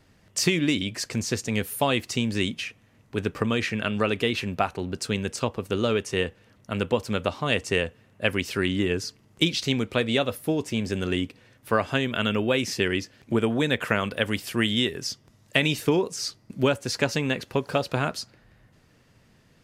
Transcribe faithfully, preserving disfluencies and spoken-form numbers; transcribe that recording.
Two leagues consisting of five teams each, with the promotion and relegation battle between the top of the lower tier and the bottom of the higher tier every three years. Each team would play the other four teams in the league for a home and an away series, with a winner crowned every three years. Any thoughts worth discussing next podcast, perhaps?